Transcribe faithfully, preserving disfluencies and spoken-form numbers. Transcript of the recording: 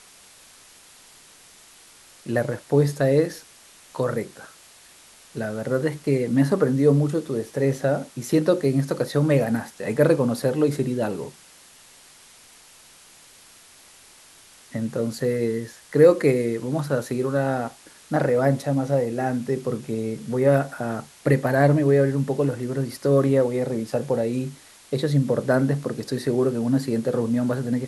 La respuesta es correcta. La verdad es que me ha sorprendido mucho tu destreza y siento que en esta ocasión me ganaste. Hay que reconocerlo y ser hidalgo. Entonces, creo que vamos a seguir una, una revancha más adelante porque voy a, a prepararme, voy a abrir un poco los libros de historia, voy a revisar por ahí hechos importantes porque estoy seguro que en una siguiente reunión vas a tener que